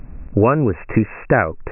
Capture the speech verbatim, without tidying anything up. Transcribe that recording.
One was too stout